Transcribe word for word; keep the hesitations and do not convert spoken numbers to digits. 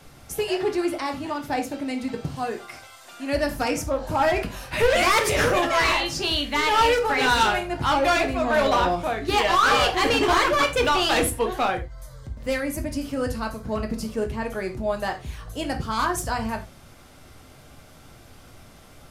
The thing you could do is add him on Facebook and then do the poke. You know, the Facebook poke? That's crazy. That is crazy. Doing the poke I'm going anymore. for real life poke. Yeah, yeah. I, I mean, I'd like to Not think... Facebook poke. There is a particular type of porn, a particular category of porn that in the past I have